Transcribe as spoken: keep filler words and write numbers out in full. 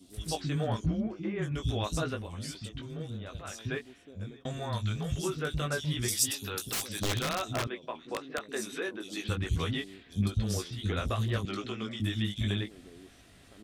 forcément un coût et elle ne pourra pas avoir lieu si tout le monde n'y a pas accès. Néanmoins, de nombreuses alternatives existent d'ores et déjà, avec parfois certaines aides déjà déployées. Notons aussi que la barrière de l'autonomie des véhicules électriques